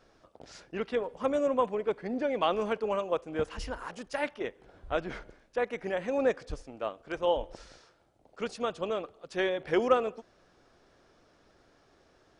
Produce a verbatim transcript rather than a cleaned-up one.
이렇게 화면으로만 보니까 굉장히 많은 활동을 한 것 같은데요. 사실은 아주 짧게, 아주 짧게 그냥 행운에 그쳤습니다. 그래서 그렇지만 저는 제 배우라는 꿈